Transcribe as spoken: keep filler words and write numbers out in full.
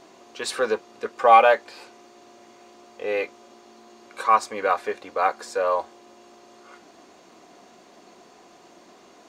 just for the, the product, it cost me about fifty bucks, so